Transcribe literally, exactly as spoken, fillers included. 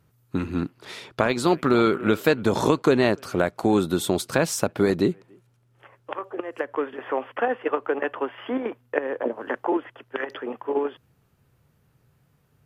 Mmh. Par exemple, le fait de reconnaître la cause de son stress, ça peut aider? Reconnaître la cause de son stress et reconnaître aussi, euh, alors la cause qui peut être une cause